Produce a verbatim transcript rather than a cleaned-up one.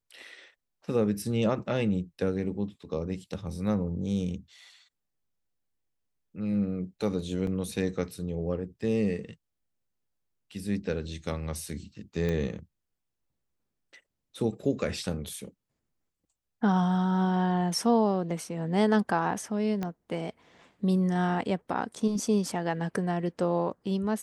ただ別にあ会いに行ってあげることとかはできたはずなのに、うん、ただ自分の生活に追われて、気づいたら時間が過ぎてて、そう後悔したんですよ。ああ、そうですよね。なんか、そういうのって、みんな、やっぱ、近親者が亡くなると言いま